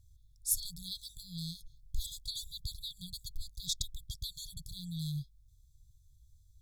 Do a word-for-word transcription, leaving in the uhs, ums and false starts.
சில கிராமங்கள்ல பல கிலோமீட்டர்கள் நடந்து போய் கஷ்டப்பட்டு தண்ணீர் எடுக்கிறாங்களே.